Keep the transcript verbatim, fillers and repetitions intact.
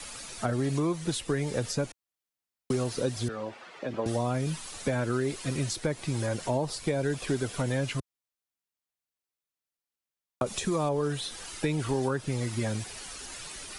I removed the spring and set the wheels at zero, and the line, battery, and inspecting men all scattered through the financial. About two hours, things were working again.